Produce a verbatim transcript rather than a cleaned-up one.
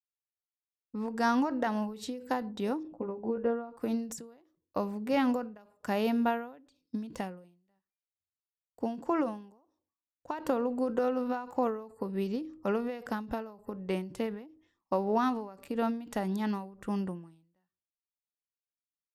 Vuga ng'odda mu bukiikaddyo ku luguudo lwa Queensway ovuge ng'odda ku Kayemba Road mita lwenda. Ku nkulungo kwata oluguudo oluvaako olwokubiri oluva e Kampala okudda Entebbe obuwanvu bwa kilomita nnya n'obutundu mwenda.